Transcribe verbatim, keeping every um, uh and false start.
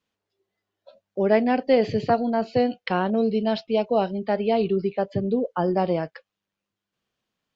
Orain arte ezezaguna zen Kaanul dinastiako agintaria irudikatzen du aldareak.